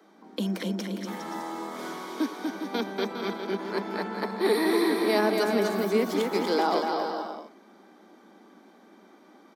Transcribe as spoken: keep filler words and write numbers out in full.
Ingrid. Ingrid. Er hat das nicht wirklich geglaubt.